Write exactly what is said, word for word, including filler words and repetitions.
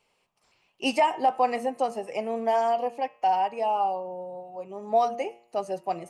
Y ya la pones entonces en una refractaria o en un molde, entonces pones